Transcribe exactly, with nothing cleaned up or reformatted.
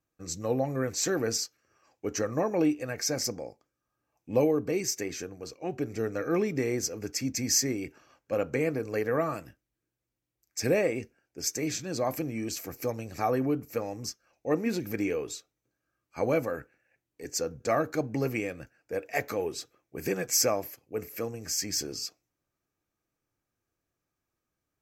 no longer in service, which are normally inaccessible. Lower Bay Station was opened during the early days of the T T C, but abandoned later on. Today, the station is often used for filming Hollywood films or music videos. However, it's a dark oblivion that echoes within itself when filming ceases.